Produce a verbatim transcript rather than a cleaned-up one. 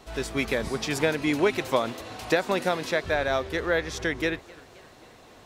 this weekend, which is going to be wicked fun. Definitely come and check that out. Get registered, get it.